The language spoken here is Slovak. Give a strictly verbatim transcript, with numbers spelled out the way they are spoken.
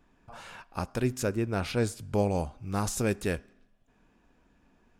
a tridsaťjeden celá šesť bolo na svete.